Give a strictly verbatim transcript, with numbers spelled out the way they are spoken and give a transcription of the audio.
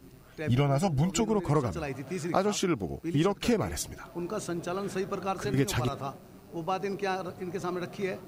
일어나서 문 쪽으로 걸어가며 아저씨를 보고 이렇게 말했습니다. 그게 자기